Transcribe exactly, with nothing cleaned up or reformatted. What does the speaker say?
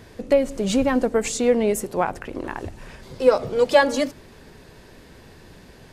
Të gjithë janë të përfshirë në një situatë kriminale. Jo, nuk janë të gjithë